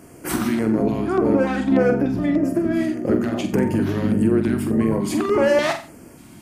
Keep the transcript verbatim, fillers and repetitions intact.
For being my lowest low. I have no idea what this means to me. I've got you. Thank you, bro. You were there for me. I was